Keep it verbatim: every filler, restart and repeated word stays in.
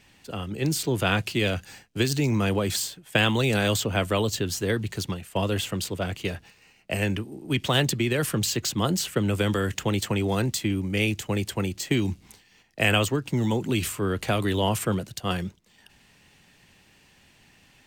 Um, in Slovakia, visiting my wife's family, and I also have relatives there because my father's from Slovakia. And we plan to be there from six months, from November twenty twenty-one to May twenty twenty-two. And I was working remotely for a Calgary law firm at the time.